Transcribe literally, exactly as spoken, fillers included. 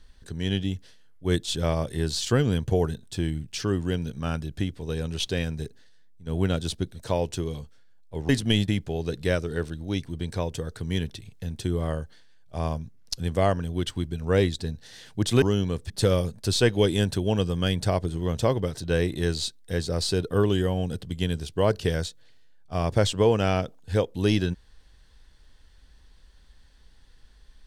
community, which uh, is extremely important to true remnant-minded people. They understand that, you know, we're not just been called to a, a raise me people that gather every week. We've been called to our community and to our um, the environment in which we've been raised in, which leaves room of to, to segue into one of the main topics we're going to talk about today is, as I said earlier on at the beginning of this broadcast, uh, Pastor Bo and I helped lead an